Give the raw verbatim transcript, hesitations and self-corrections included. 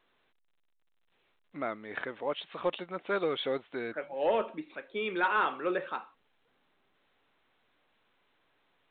מה, מחברות שצריכות להתנצל או שעוד... חברות, משחקים, לעם, לא לך.